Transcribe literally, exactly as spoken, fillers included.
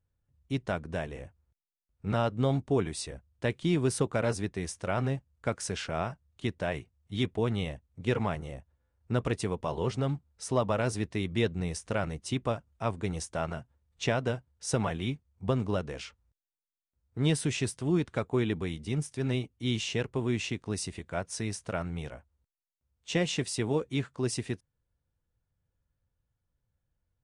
и так далее. На одном полюсе такие высокоразвитые страны, как США, Китай, Япония, Германия, на противоположном слаборазвитые бедные страны типа Афганистана, Чада, Сомали, Бангладеш. Не существует какой-либо единственной и исчерпывающей классификации стран мира. Чаще всего их классифицируют